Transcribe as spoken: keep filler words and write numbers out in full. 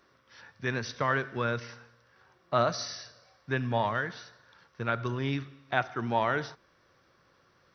Then it started with us, then Mars. Then I believe after Mars,